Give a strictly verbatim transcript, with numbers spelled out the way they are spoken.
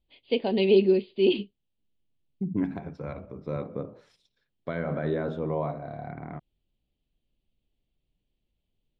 secondo i miei gusti. Eh, certo, certo. Poi vabbè, io solo